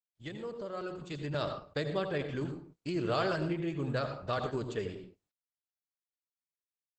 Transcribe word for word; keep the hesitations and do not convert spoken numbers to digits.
ఎన్నో తరాలకు చెందిన పెగ్మాటైట్లు ఈ రాళ్లన్నిటి గుండా దాటుకు వచ్చాయి.